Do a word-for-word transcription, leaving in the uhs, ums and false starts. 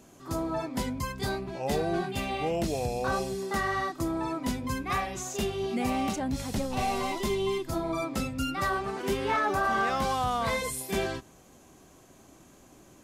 곰은 뚱뚱해. 엄마 곰은 날씬해. 네, 전 가져와요. 애기 곰은 너무 귀여워. 귀여워.